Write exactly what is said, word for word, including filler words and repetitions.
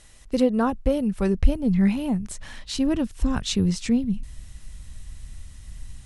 If it had not been for the pin in her hands, she would have thought she was dreaming.